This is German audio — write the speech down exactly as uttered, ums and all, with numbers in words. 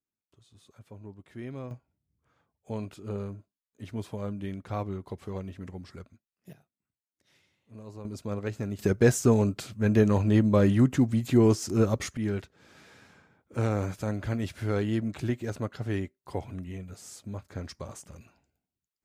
Das ist einfach nur bequemer und äh, ich muss vor allem den Kabelkopfhörer nicht mit rumschleppen. Ja. Und außerdem ist mein Rechner nicht der beste und wenn der noch nebenbei YouTube-Videos äh, abspielt, äh, dann kann ich für jeden Klick erstmal Kaffee kochen gehen. Das macht keinen Spaß dann.